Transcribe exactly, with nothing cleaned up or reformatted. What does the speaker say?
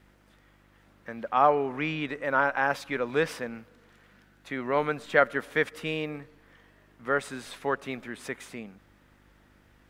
And I will read, and I ask you to listen to Romans chapter fifteen, verses fourteen through sixteen.